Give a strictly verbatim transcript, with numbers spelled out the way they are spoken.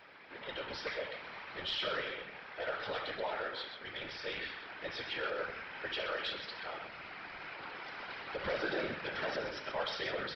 Indo-Pacific, ensuring that our collective waters remain safe and secure for generations to come. The President, the presence of our sailors